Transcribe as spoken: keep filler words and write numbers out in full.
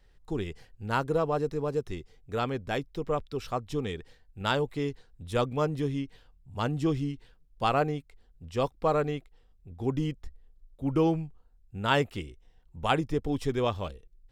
করে নাগড়া বাজাতে বাজাতে গ্রামের দায়িত্বপ্রাপ্ত সাতজনের নায়কে, জগমাঞ্জহি, মাঞ্জহি, পারানিক, জগপারানিক, গডিৎ, কুডৌম, নায়কে বাড়িতে পৌঁছে দেওয়া হয়